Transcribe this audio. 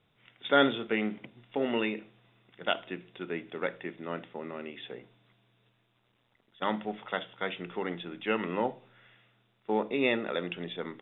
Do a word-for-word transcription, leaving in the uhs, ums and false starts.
standards have been formally adapted to the Directive ninety-four nine E C. Example for classification according to the German law for E N eleven twenty-seven